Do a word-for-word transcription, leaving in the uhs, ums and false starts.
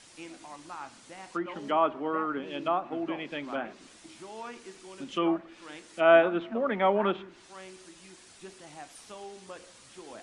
in our lives. That preach from God's Word and not hold anything back. Joy is going to and so uh, this morning I want us just to have so much joy.